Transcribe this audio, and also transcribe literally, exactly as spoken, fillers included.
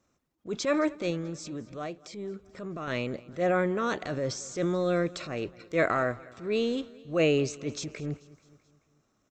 Whichever things you would like to combine that are not of a similar type, there are three ways that you can